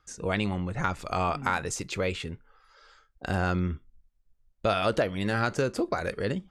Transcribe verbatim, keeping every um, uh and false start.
or anyone would have uh, mm. out of this situation. Um, but I don't really know how to talk about it, really.